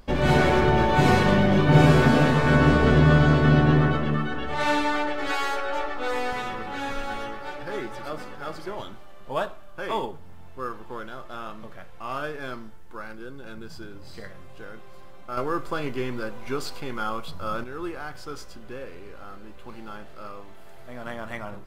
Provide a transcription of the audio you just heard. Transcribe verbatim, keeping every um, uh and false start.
Hey, how's, how's it going? What? Hey. Oh. We're recording now. Um, okay. I am Brandon, and this is Jared. Jared. Uh, we're playing a game that just came out uh, in early access today, on the twenty-ninth of... Hang on, hang on, hang on.